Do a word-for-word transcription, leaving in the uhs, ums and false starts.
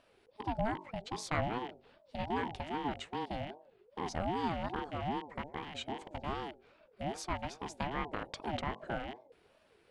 He did not preach a sermon. He did not give them much reading. There was only a little home in preparation for the day. In the services they were about to enter upon.